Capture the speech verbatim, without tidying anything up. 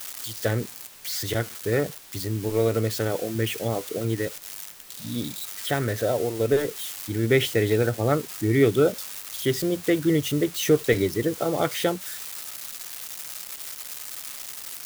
cidden sıcaktı. Bizim buraları mesela on beş, on altı, on yedi iken mesela oraları yirmi beş derecelere falan görüyordu. Kesinlikle gün içinde tişörtle gezeriz ama akşam